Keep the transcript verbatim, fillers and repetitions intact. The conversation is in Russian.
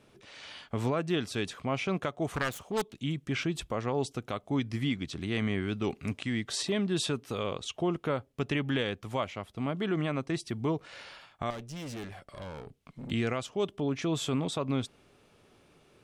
владельцы этих машин, каков расход, и пишите, пожалуйста, какой двигатель. Я имею в виду кью икс семьдесят, сколько потребляет ваш автомобиль. У меня на тесте был дизель, и расход получился, ну, с одной стороны,